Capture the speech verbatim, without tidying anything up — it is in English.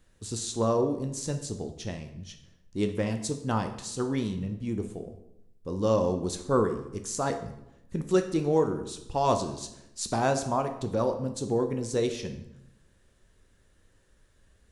It was a slow, insensible change, the advance of night, serene and beautiful. Below was hurry, excitement, conflicting orders, pauses, spasmodic developments of organization.